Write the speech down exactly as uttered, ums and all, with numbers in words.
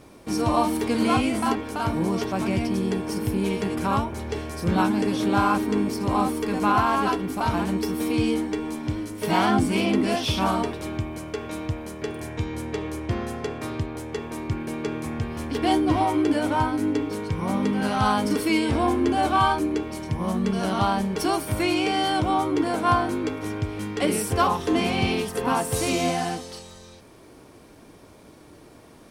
So oft gelesen, rohe Spaghetti, zu viel gekaut, zu lange geschlafen, zu oft gebadet und vor allem zu viel Fernsehen geschaut. Ich bin rumgerannt, rumgerannt, zu viel rumgerannt, rumgerannt, zu viel rumgerannt, ist doch nichts passiert.